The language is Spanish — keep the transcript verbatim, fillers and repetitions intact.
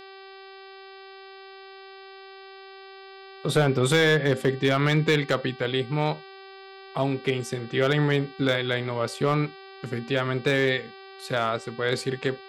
O sea, entonces efectivamente el capitalismo, aunque incentiva la, la, la innovación, efectivamente, o sea, se puede decir que